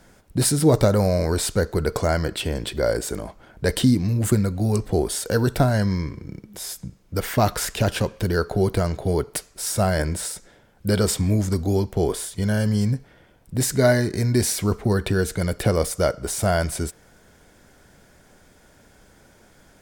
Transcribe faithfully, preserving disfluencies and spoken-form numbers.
This is what I don't respect with the climate change guys, you know. They keep moving the goalposts. Every time the facts catch up to their quote-unquote science, they just move the goalposts. You know what I mean? This guy in this report here is going to tell us that the science is